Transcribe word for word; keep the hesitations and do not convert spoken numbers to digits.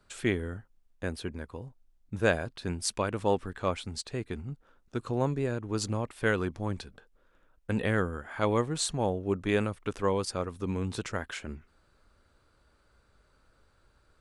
Fear, answered Nicholl, that, in spite of all precautions taken, the Columbiad was not fairly pointed. An error, however small, would be enough to throw us out of the moon's attraction.